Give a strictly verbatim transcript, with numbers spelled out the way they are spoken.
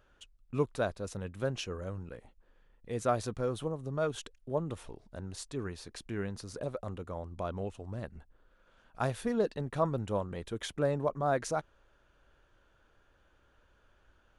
looked at as an adventure only, is, I suppose, one of the most wonderful and mysterious experiences ever undergone by mortal men. I feel it incumbent on me to explain what my exact